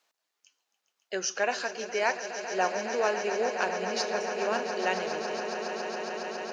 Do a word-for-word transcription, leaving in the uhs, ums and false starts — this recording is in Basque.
Euskara jakiteak lagundu ahal digu administrazioan lan egiten.